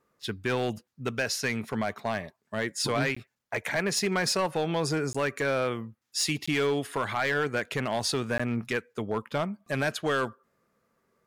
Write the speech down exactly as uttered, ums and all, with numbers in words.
to build the best thing for my client, right? So mm-hmm. I, I kind of see myself almost as like a C T O for hire that can also then get the work done. And that's where